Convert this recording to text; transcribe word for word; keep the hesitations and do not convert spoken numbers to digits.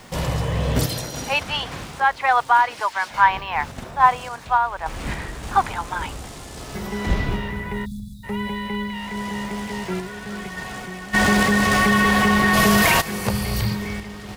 Hey, D. Saw a trail of bodies over in Pioneer. Thought of you and followed them. Hope you don't mind.